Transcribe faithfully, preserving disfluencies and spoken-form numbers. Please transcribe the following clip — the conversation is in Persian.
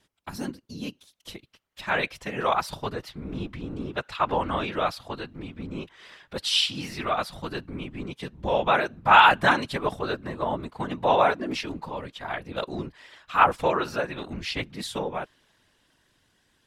اصلا یک کاراکتری رو از خودت میبینی و توانایی رو از خودت میبینی و چیزی رو از خودت میبینی که باورت بعدن که به خودت نگاه میکنی باورت نمیشه اون کارو کردی و اون حرفا رو زدی و اون شکلی صحبت.